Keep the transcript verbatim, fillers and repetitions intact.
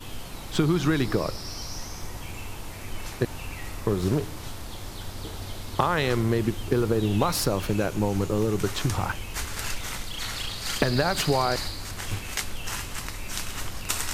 So who's really God? Or is it me? I am maybe elevating myself in that moment a little bit too high. And that's why